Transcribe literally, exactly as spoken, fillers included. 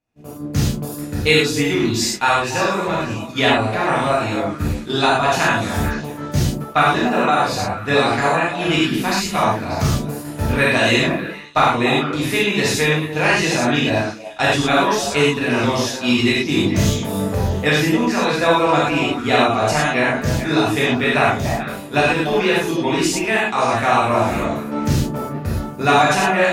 Els dilluns als deu del matí i a l'Alcalá Ràdio, La Pachanga. Parlem del Barça, de l'Alcalá i de qui faci falta. Retallem, parlem i fem i desfem trajes a mida a jugadors, entrenadors i directius. Els dilluns a les deu del matí i a La Pachanga la fem petar. La tertúlia futbolística a l'Alcalá Ràdio. La Pachanga